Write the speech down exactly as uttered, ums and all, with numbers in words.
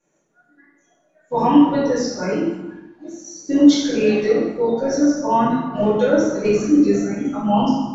Formed with his wife, Finch Creative focuses on motors racing design amongst